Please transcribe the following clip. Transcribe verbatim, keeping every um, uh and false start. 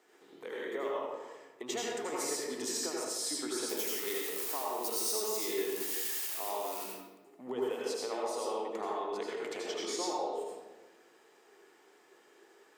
There you go. In chapter twenty-six, we discussed supersymmetry and the problems associated um, with it, and also the problems it could potentially solve.